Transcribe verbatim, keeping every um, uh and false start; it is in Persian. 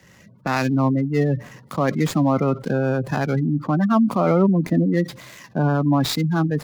برنامه کاری شما رو طراحی میکنه، هم کارا رو ممکنه یک ماشین هم